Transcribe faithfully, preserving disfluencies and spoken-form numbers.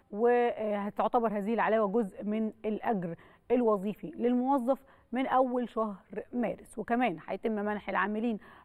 وهتعتبر هذه العلاوة جزء من الأجر الوظيفي للموظف من أول شهر مارس. وكمان هيتم منح العاملين